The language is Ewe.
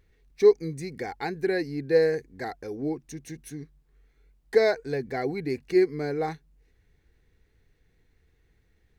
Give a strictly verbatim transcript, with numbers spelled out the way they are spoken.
tso ŋdi ga adre yi ɖe ga ewo tututu. Ke le ga wuiɖekɛ me la,